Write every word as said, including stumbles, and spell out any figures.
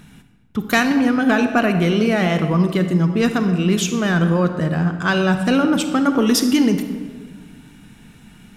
Του κάνει μια μεγάλη παραγγελία έργων για την οποία θα μιλήσουμε αργότερα, αλλά θέλω να σου πω ένα πολύ συγκινητικό